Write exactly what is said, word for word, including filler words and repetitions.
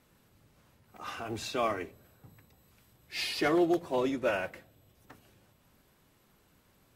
I'm sorry. Cheryl will call you back.